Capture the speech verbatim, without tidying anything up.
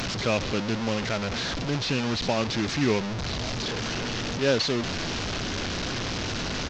stuff, but didn't want to kind of mention and respond to a few of them. Yeah, so